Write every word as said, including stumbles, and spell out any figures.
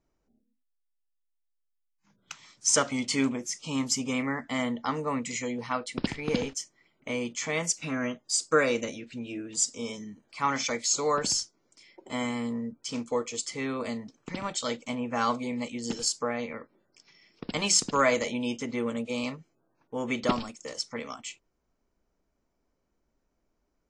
Sup YouTube, it's K M C Gamer, and I'm going to show you how to create a transparent spray that you can use in Counter-Strike Source and Team Fortress two, and pretty much like any Valve game that uses a spray, or any spray that you need to do in a game will be done like this, pretty much.